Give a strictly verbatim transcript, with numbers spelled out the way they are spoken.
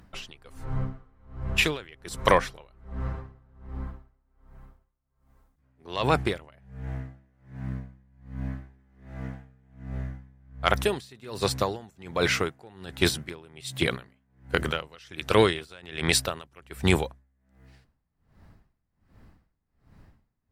Человек из прошлого. Глава первая. Артем сидел за столом в небольшой комнате с белыми стенами, когда вошли трое и заняли места напротив него.